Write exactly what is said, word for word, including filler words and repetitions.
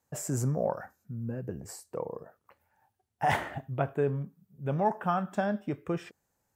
Less is more, Mebel store. But the, the more content you push